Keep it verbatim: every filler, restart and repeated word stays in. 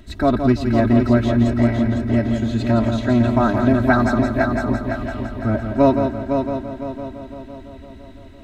Just call the police if you have any questions. And yeah, this was just kind of a strange find. I've never found something like that. But, well, well, well, well, well, well.